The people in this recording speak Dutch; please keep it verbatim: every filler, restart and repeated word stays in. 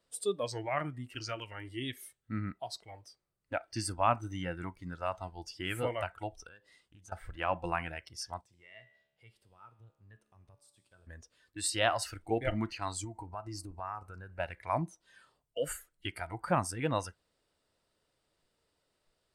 Dat is een waarde die ik er zelf aan geef mm-hmm. als klant. Ja, het is de waarde die jij er ook inderdaad aan wilt geven. Voilà. Dat klopt. Hè. Iets dat voor jou belangrijk is. Want jij hecht waarde net aan dat stuk element. Dus jij als verkoper ja. moet gaan zoeken wat is de waarde net bij de klant. Of je kan ook gaan zeggen als de